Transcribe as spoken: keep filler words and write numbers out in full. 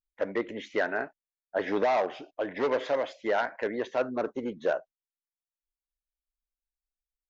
també cristiana, ajudar els, el jove Sebastià que havia estat martiritzat.